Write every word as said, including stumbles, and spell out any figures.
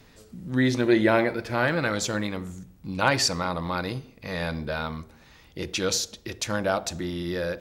reasonably young at the time, and I was earning a nice amount of money, and um, it just, it turned out to be uh,